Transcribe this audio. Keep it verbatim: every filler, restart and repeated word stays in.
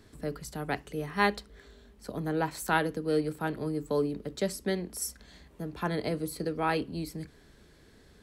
focus directly ahead. So on the left side of the wheel, you'll find all your volume adjustments. Then panning over to the right, using the